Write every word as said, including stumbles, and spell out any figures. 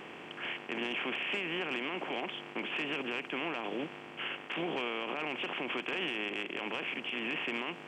eh bien, il faut saisir les mains courantes, donc saisir directement la roue pour euh, ralentir son fauteuil et, et en bref utiliser ses mains